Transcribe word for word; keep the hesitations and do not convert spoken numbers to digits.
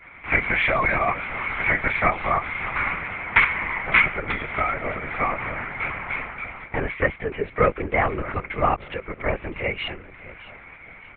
Take the shell off. Take the shelf off. Put the side over the saucer. An assistant has broken down the cooked lobster for presentation.